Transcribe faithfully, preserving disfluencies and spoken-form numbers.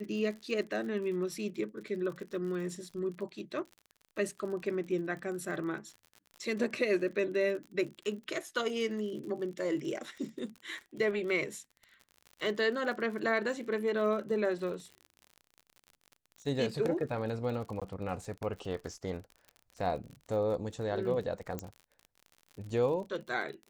día quieta en el mismo sitio, porque en lo que te mueves es muy poquito, pues como que me tiende a cansar más. Siento que es- depende de en qué estoy en mi momento del día, de mi mes. Entonces, no, la, pref- la verdad sí prefiero de las dos. Sí, yo, ¿Y yo creo que tú? también es bueno como turnarse porque, pues, tin, o sea, todo, mucho de algo Mm, ya te cansa. Yo, total.